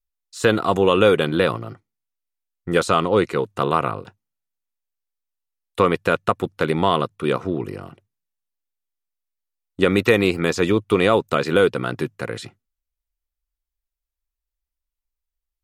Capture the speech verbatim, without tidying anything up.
Sen avulla löydän Leonan ja saan oikeutta Laralle. Toimittaja taputteli maalattuja huuliaan. Ja miten ihmeessä juttuni auttaisi löytämään tyttäresi?